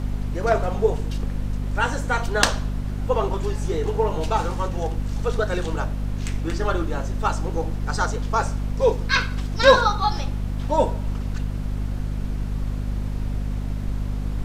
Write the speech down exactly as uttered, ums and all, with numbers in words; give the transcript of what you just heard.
The boy can move. Classes start now. Faut pas encore tout dire. Mon mon bas, on prend tout. Faut pas aller comme là. Je vais aller dire face mon go. À chasser. Face. Go. Ah, non, go. Go.